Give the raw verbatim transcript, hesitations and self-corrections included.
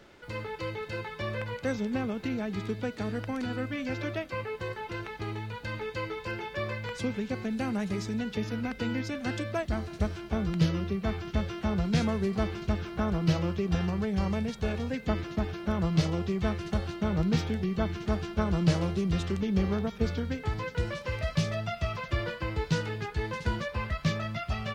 There's a melody I used to play counterpoint every yesterday. Swiftly up and down I hasten and chasing my fingers and hard to play. Round, round, round a melody, round, round, round a memory, round, round, round a melody, memory, harmony steadily. Round, round, round a melody, round, round, round a mystery, round, round, round a melody, mystery, mirror of history.